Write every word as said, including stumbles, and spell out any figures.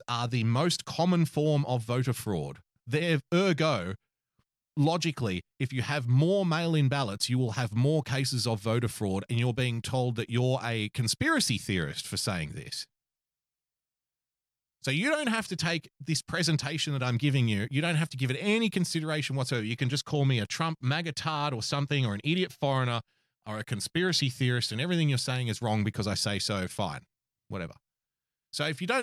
are the most common form of voter fraud. There, ergo, logically, if you have more mail-in ballots, you will have more cases of voter fraud, and you're being told that you're a conspiracy theorist for saying this. So you don't have to take this presentation that I'm giving you, you don't have to give it any consideration whatsoever. You can just call me a Trump magatard or something, or an idiot foreigner, or a conspiracy theorist, and everything you're saying is wrong because I say so, fine, whatever. So if you don't